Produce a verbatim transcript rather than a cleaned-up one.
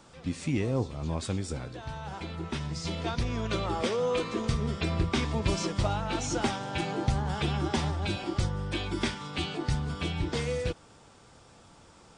e fiel à nossa amizade. Esse caminho não há outro que por você faça.